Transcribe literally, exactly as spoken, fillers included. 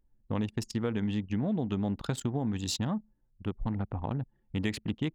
Dans les festivals de musique du monde, on demande très souvent aux musiciens de prendre la parole et d'expliquer